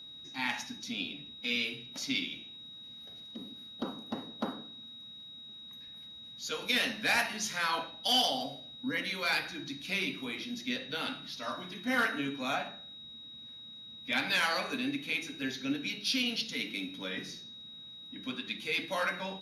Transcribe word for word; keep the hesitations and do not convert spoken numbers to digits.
astatine, A T. So again, that is how all radioactive decay equations get done. You start with your parent nuclide, got an arrow that indicates that there's going to be a change taking place. You put the decay particle